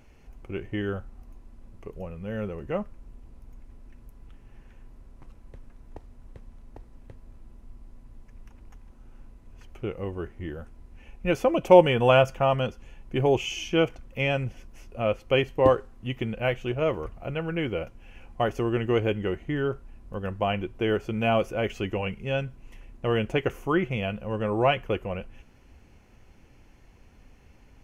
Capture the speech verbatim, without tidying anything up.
Put it here, put one in there, there we go. Let's put it over here. You know, someone told me in the last comments, if you hold shift and uh, spacebar, you can actually hover. I never knew that. All right, so we're going to go ahead and go here. We're going to bind it there. So now it's actually going in. Now we're going to take a free hand and we're going to right click on it.